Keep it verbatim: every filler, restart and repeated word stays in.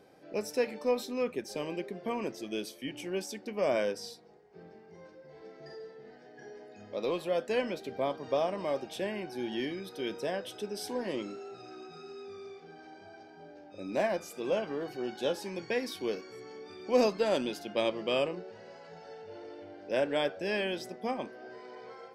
Let's take a closer look at some of the components of this futuristic device. Well, those right there, Mister Popperbottom, are the chains you'll use to attach to the sling. And that's the lever for adjusting the base width. Well done, Mister Popperbottom. That right there is the pump.